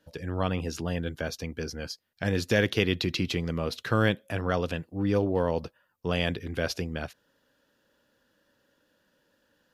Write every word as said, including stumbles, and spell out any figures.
in running his land investing business and is dedicated to teaching the most current and relevant real-world land investing methods.